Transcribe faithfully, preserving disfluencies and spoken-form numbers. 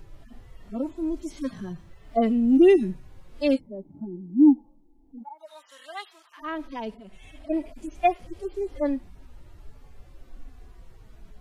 Waarom moet je zeggen? En nu is het genoeg. Wij willen ons recht aankijken. En het is echt, het is niet een